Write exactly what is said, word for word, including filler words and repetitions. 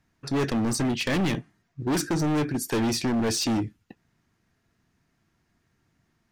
ответом на замечания, высказанные представителем России.